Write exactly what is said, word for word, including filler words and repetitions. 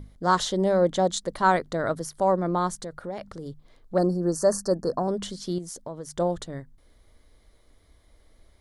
Lacheneur judged the character of his former master correctly when he resisted the entreaties of his daughter.